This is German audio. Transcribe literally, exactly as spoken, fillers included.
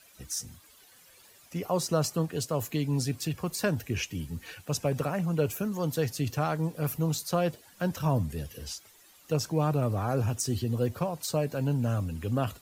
setzen. Die Auslastung ist auf gegen siebzig Prozent gestiegen, was bei dreihundertfünfundsechzig Tagen Öffnungszeit ein Traumwert ist. Das Guarda Wal hat sich in Rekordzeit einen Namen gemacht